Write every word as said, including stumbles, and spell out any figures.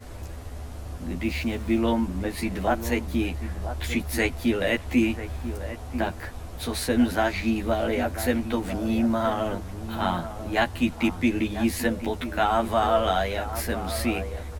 Když mě bylo mezi dvaceti a třiceti lety, tak co jsem zažíval, jak jsem to vnímal a jaký typy lidí jsem potkával a jak jsem si